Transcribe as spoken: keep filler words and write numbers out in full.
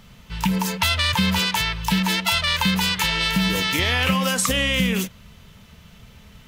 Yo quiero decir